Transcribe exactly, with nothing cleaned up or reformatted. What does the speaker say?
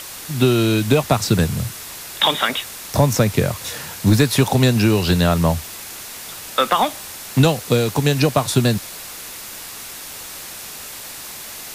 de, d'heures par semaine? trente-cinq. trente-cinq heures. Vous êtes sur combien de jours généralement? euh, Par an? Non, euh, combien de jours par semaine?